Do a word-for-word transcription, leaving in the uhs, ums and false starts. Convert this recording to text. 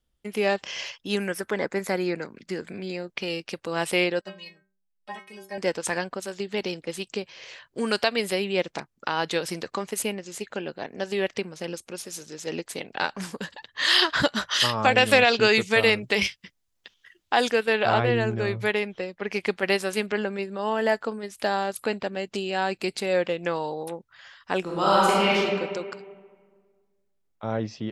identidad y uno se pone a pensar y uno, Dios mío, ¿qué, qué puedo hacer? O también para que los candidatos hagan cosas diferentes y que uno también se divierta. Ah, yo siento confesiones de psicóloga, nos divertimos en los procesos de selección ah, Ay, para no, hacer algo sí, total. diferente. Algo hacer, hacer Ay, algo no. diferente, porque qué pereza, siempre lo mismo. Hola, ¿cómo estás? Cuéntame de ti, ay, qué chévere, no, algo más enérgico toca. Ay, sí.